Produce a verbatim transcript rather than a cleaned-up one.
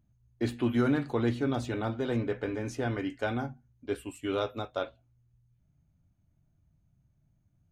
Estudió en el Colegio Nacional de la Independencia Americana de su ciudad natal.